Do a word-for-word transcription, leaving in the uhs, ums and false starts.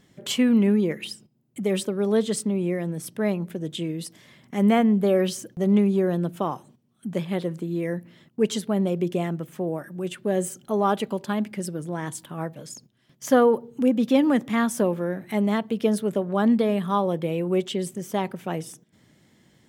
Two New Years. There's the religious New Year in the spring for the Jews, and then there's the New Year in the fall, the head of the year, which is when they began before, which was a logical time because it was last harvest. So we begin with Passover, and that begins with a one-day holiday, which is the sacrifice